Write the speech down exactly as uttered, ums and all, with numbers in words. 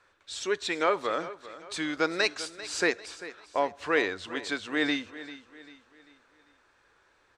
switching over to the next set of prayers, which is really